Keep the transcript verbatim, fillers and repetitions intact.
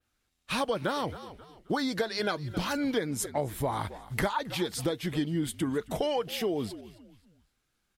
How about now, where you got an abundance of uh, gadgets that you can use to record shows